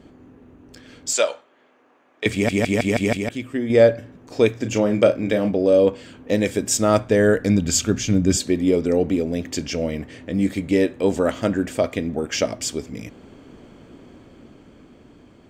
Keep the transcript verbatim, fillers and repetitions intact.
So, if you have Yankee Crew yet, click the join button down below, and if it's not there, in the description of this video there will be a link to join, and you could get over a hundred fucking workshops with me.